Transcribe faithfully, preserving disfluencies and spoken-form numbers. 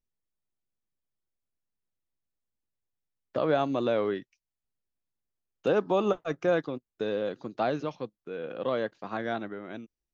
طب يا عم الله يقويك. طيب بقول لك كده، كنت كنت عايز اخد رايك في حاجه، يعني بما ان